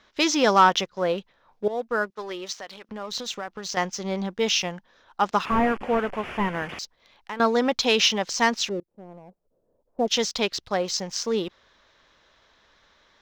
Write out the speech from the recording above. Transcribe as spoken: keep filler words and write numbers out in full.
Physiologically, Wahlberg believes that hypnosis represents an inhibition of the higher cortical centers and a limitation of sensory channels, such as takes place in sleep.